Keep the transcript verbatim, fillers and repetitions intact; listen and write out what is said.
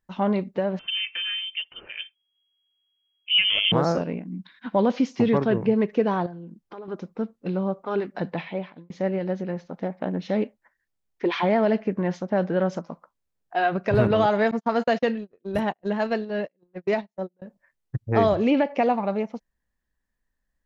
نصحوني بده بس ما بهزر يعني. والله في ستيريوتايب وبرضه جامد كده على طلبة الطب، اللي هو الطالب الدحيح المثالي الذي لا يستطيع فعل شيء في الحياة ولكن يستطيع الدراسة فقط. أنا بتكلم لغة عربية فصحى بس عشان اله- الهبل اللي بيحصل ده. اه، هي ليه بتكلم عربية فصحى؟